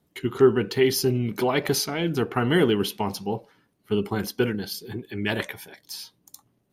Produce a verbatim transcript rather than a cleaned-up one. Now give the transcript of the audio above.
Cucurbitacin glycosides are primarily responsible for the plant's bitterness and emetic effects.